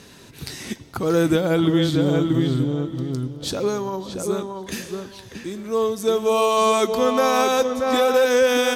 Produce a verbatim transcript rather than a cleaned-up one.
کار دل میشه شب ما این روزه وا کند گره